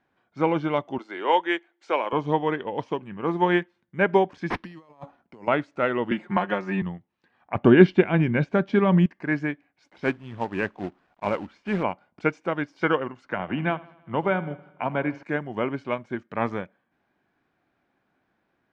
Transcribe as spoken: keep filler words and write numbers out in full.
Založila kurzy jógy, psala rozhovory o osobním rozvoji nebo přispívala do lifestyleových magazínů. A to ještě ani nestačilo mít krizi středního věku, ale už stihla představit středoevropská vína novému americkému velvyslanci v Praze.